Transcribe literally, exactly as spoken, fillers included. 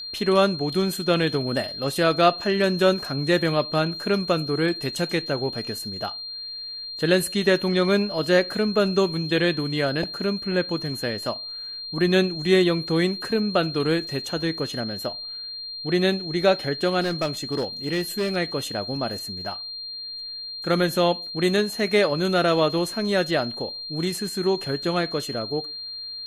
필요한 모든 수단을 동원해 러시아가 팔 년 전 강제 병합한 크림반도를 되찾겠다고 밝혔습니다. 젤렌스키 대통령은 어제 크림반도 문제를 논의하는 크림플레포트 행사에서 우리는 우리의 영토인 크림반도를 되찾을 것이라면서 우리는 우리가 결정하는 방식으로 이를 수행할 것이라고 말했습니다. 그러면서 우리는 세계 어느 나라와도 상의하지 않고 우리 스스로 결정할 것이라고